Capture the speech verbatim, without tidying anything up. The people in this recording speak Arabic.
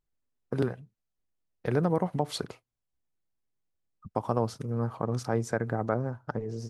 اللي, اللي انا بروح بفصل. فخلاص اللي انا خلاص عايز ارجع بقى، عايز